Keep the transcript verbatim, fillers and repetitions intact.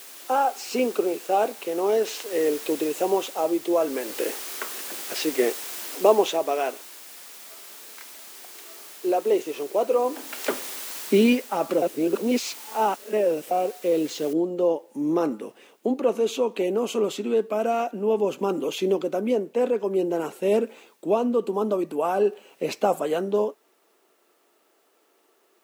a sincronizar, que no es el que utilizamos habitualmente. Así que vamos a apagar la PlayStation cuatro y a proceder a realizar el segundo mando. Un proceso que no solo sirve para nuevos mandos, sino que también te recomiendan hacer cuando tu mando habitual está fallando.